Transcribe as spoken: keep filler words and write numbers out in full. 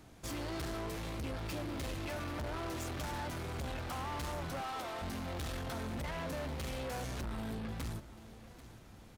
You can make your moves, but they're all wrong. I'll never be your pawn.